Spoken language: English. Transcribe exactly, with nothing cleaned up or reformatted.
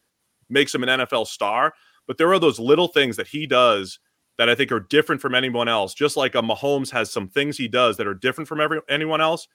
makes him an N F L star. But there are those little things that he does that I think are different from anyone else. Just like a Mahomes has some things he does that are different from every, anyone else.